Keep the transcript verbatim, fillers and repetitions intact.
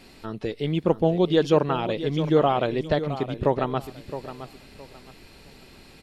e mi propongo di aggiornare e migliorare le tecniche di programmazione